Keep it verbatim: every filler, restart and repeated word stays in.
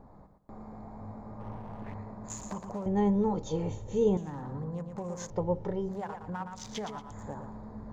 Спокойной ночи, Афина. Мне было с тобой приятно общаться.